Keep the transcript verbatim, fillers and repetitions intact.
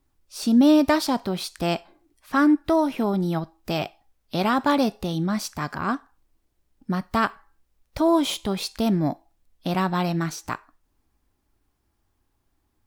指名打者としてファン投票によって選ばれていましたが、また投手としても選ばれました。